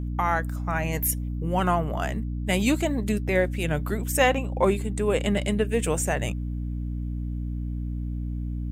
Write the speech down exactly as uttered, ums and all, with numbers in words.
our clients one-on-one. Now, you can do therapy in a group setting, or you can do it in an individual setting.